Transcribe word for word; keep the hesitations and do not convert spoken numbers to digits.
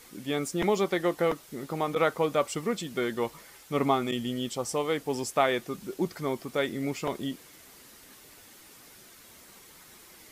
Więc nie może tego komandora Colta przywrócić do jego normalnej linii czasowej. Pozostaje, tu, utknął tutaj i muszą i